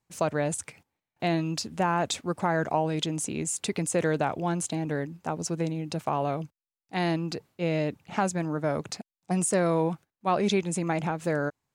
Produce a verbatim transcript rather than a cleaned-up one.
flood risk. And that required all agencies to consider that one standard. That was what they needed to follow. And it has been revoked. And so while each agency might have their